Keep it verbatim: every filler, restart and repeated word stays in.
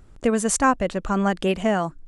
There was a stoppage upon Ludgate Hill.